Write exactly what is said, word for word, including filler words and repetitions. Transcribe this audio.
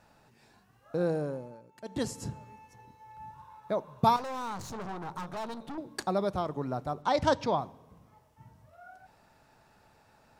ቅድስት ያው ባሏ ስለሆነ አጋንንቱ ቀለበት አርጎላታል አይታቸዋል